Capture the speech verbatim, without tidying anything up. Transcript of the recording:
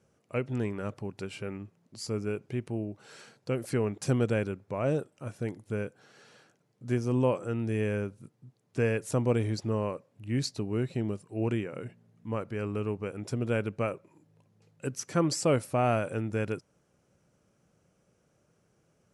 opening up Audition so that people don't feel intimidated by it. I think that there's a lot in there that somebody who's not used to working with audio might be a little bit intimidated, but it's come so far in that it's